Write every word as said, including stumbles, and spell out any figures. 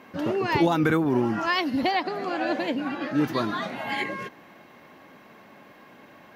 uwa mbere w'Uburundi uwa mbere w'Uburundi yitwa